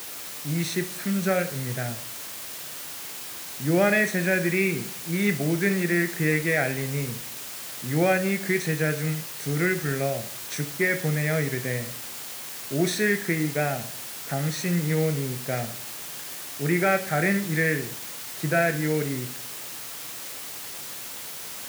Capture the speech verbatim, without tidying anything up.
이십삼 절입니다. 요한의 제자들이 이 모든 일을 그에게 알리니 요한이 그 제자 중 둘을 불러 주께 보내어 이르되 오실 그이가 당신이오니이까 우리가 다른 일을 기다리오리